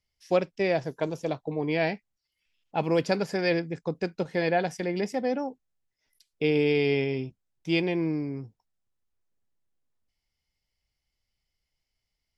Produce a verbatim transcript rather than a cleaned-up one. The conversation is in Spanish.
fuerte, acercándose a las comunidades, aprovechándose del descontento general hacia la iglesia, pero eh, tienen,